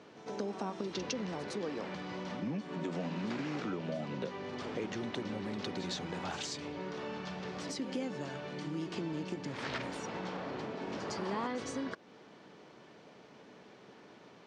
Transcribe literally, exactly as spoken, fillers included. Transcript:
都发挥着重要作用。Nous devons nourrir le monde. È giunto il momento di risollevarsi. Together we can make a difference. To lives and